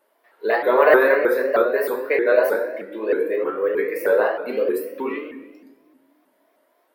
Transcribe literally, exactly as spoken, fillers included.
La cámara puede representar de sujeta las actitudes de Manuel de Quesada y López Tule.